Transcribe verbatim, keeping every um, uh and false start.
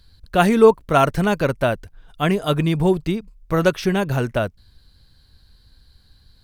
काही लोक प्रार्थना करतात आणि अग्नीभोवती प्रदक्षिणा घालतात.